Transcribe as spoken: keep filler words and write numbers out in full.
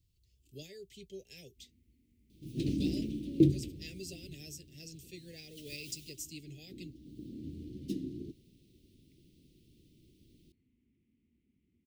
Why are people out? Well, because Amazon hasn't hasn't figured out a way to get Stephen Hawking